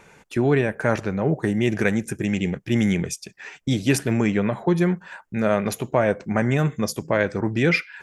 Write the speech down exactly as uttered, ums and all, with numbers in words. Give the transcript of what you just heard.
Теория, каждая наука имеет границы применимости. И если мы ее находим, наступает момент, наступает рубеж,